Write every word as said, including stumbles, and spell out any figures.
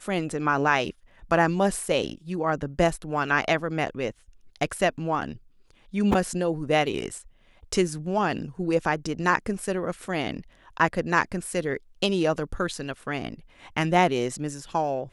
friends in my life, but I must say you are the best one I ever met with, except one. You must know who that is. 'Tis one who, if I did not consider a friend, I could not consider any other person a friend, and that is Missus Hall.